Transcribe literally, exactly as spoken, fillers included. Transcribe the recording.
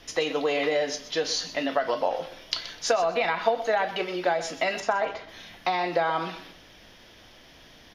stay the way it is, just in the regular bowl. So again, I hope that I've given you guys some insight, and um,